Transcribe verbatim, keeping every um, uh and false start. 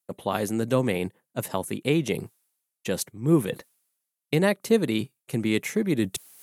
applies in the domain of healthy aging. Just move it. Inactivity can be attributed to